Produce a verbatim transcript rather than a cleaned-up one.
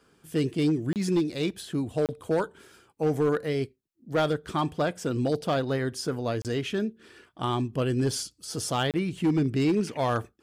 thinking, reasoning apes who hold court over a rather complex and multi-layered civilization. Um, but in this society, human beings are